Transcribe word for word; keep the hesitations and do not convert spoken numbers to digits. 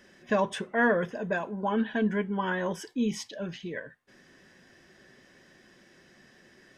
fell to Earth about one hundred miles east of here.